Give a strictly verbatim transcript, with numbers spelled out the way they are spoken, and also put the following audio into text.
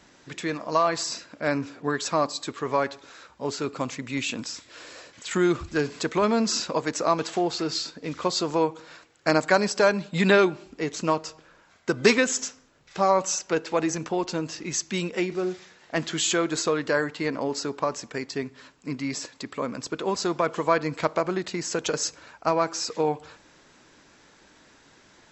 between allies and works hard to provide also contributions through the deployments of its armed forces in Kosovo and Afghanistan. You know, it's not the biggest part, but what is important is being able and to show the solidarity and also participating in these deployments, but also by providing capabilities such as AWACS or